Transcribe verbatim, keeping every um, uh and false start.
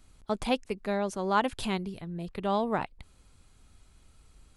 I'll take the girls a lot of candy and make it all right.